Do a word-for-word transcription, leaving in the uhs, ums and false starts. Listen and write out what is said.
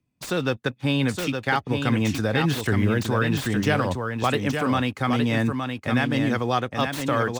So the, the pain of so cheap capital coming into that industry or into our industry in general, a lot of infra money coming in, and that means you have a lot of upstarts